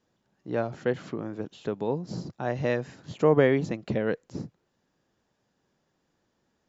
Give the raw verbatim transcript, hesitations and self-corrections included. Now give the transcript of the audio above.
ya fresh fruit and vegetables I have strawberries and carrots